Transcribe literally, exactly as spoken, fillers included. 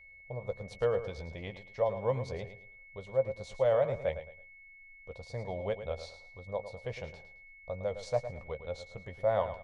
One of the conspirators, indeed, John Rumsey, was ready to swear anything, but a single witness was not sufficient, and no second witness could be found.